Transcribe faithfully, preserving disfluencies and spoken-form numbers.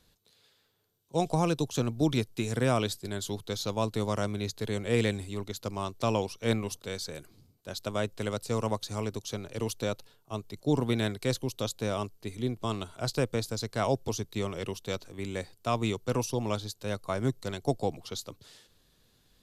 Onko hallituksen budjetti realistinen suhteessa valtiovarainministeriön eilen julkistamaan talousennusteeseen? Tästä väittelevät seuraavaksi hallituksen edustajat Antti Kurvinen keskustasta ja Antti Lindtman S D P:stä sekä opposition edustajat Ville Tavio perussuomalaisista ja Kai Mykkänen kokoomuksesta.